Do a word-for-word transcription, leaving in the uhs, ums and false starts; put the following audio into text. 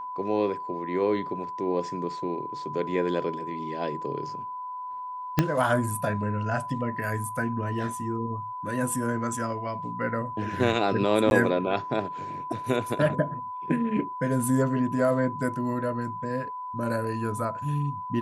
cómo descubrió y cómo estuvo haciendo su, su teoría de la relatividad y todo eso. Ah, Einstein, bueno, lástima que Einstein no haya sido, no haya sido demasiado guapo, pero, pero No, sí, no, para nada. pero sí definitivamente tuvo una mente maravillosa.